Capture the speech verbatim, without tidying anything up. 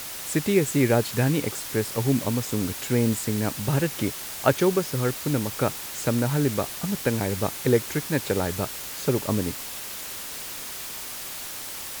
City ꯑꯁꯤ Rajdhani express ꯑꯍꯨꯝ ꯑꯃꯁꯨꯡ ꯇ꯭ꯔꯦꯟꯁꯤꯡꯅ ꯚꯥꯔꯠꯀꯤ ꯑꯆꯧꯕ ꯁꯍꯔ ꯄꯨꯝꯅꯃꯛꯀ ꯁꯝꯅꯍꯜꯂꯤꯕ ꯑꯃꯠꯇ ꯉꯥꯏꯔꯕ ꯏꯂꯦꯛꯇ꯭ꯔꯤꯛꯅ ꯆꯂꯥꯏꯕ ꯁꯔꯨꯛ ꯑꯃꯅꯤ꯫